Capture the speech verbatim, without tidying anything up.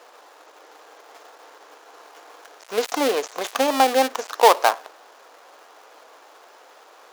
смешные смешные моменты скотта